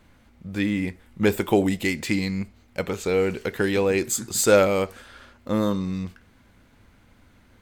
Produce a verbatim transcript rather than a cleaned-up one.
the mythical Week eighteen episode occurulates. So, um,